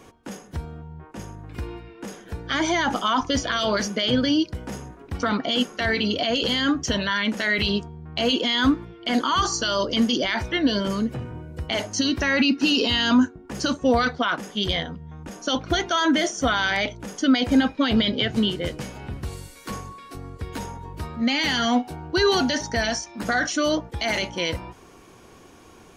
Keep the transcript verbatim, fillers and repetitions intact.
I have office hours daily from eight thirty a m to nine thirty a m and also in the afternoon at two thirty p m to four o'clock p m So click on this slide to make an appointment if needed. Now, we will discuss virtual etiquette.